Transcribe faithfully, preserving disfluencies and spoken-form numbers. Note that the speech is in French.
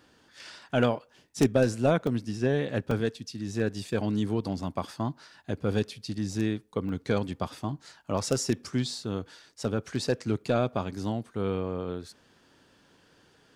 Alors, ces bases-là, comme je disais, elles peuvent être utilisées à différents niveaux dans un parfum. Elles peuvent être utilisées comme le cœur du parfum. Alors ça, c'est plus, euh, ça va plus être le cas, par exemple, euh,